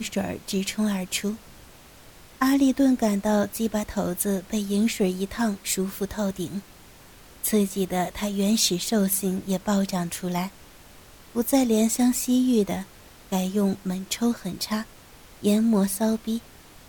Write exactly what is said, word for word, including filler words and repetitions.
水直冲而出。阿丽顿感到鸡巴头子被盐水一烫，舒服透顶，刺激的他原始兽性也暴涨出来，不再怜香惜玉的，改用猛抽狠插，研磨骚逼，